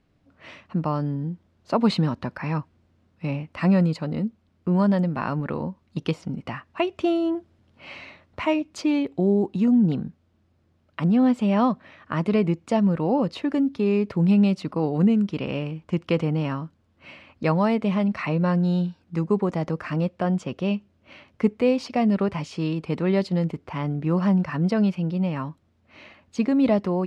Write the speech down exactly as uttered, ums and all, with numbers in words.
한번 써보시면 어떨까요? 네, 당연히 저는 응원하는 마음으로 있겠습니다. 화이팅! 팔칠오육 님. 안녕하세요. 아들의 늦잠으로 출근길 동행해주고 오는 길에 듣게 되네요. 영어에 대한 갈망이 누구보다도 강했던 제게 그때의 시간으로 다시 되돌려주는 듯한 묘한 감정이 생기네요. 지금이라도